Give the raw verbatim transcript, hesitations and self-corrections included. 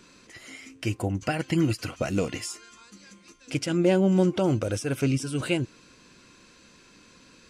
que comparten nuestros valores, que chambean un montón para hacer feliz a su gente.